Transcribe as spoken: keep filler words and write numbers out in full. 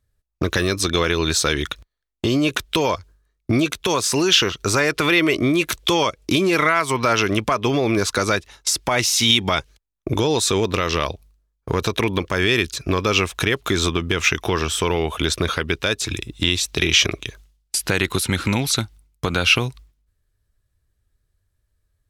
Наконец заговорил лесовик. «И никто, никто, слышишь, за это время никто и ни разу даже не подумал мне сказать «спасибо». Голос его дрожал. В это трудно поверить, но даже в крепкой задубевшей коже суровых лесных обитателей есть трещинки. Старик усмехнулся, подошел